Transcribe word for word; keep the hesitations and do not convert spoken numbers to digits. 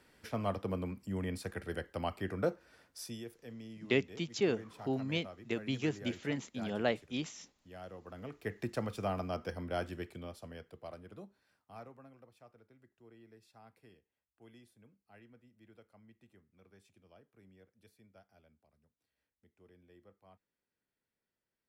നടത്തുമെന്നും union secretary വ്യക്തമാക്കിയിട്ടുണ്ട്. C F M E U ഈ ആരോപണങ്ങൾ കെട്ടിച്ചമച്ചതാണെന്ന് അദ്ദേഹം രാജിവെക്കുന്ന സമയത്ത് പറഞ്ഞിരുന്നു. ആരോപണങ്ങളുടെ പശ്ചാത്തലത്തിൽ വിക്ടോറിയയിലെ ശാഖയെ പോലീസിനും അഴിമതി വിരുദ്ധ കമ്മിറ്റിക്കും നിർദ്ദേശിക്കുന്നതായി പ്രീമിയർ ജസിന്ത ആലൻ പറഞ്ഞു. Victorian labour party